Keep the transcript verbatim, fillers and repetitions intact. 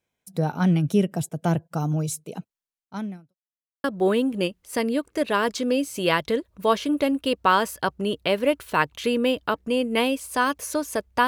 Annen kirkasta tarkkaa muistia. Anne on Boeing ने संयुक्त राज्य में सिएटल, वॉशिंगटन के पास अपनी एवरेट फैक्ट्री में अपने नए सात सौ सत्तावन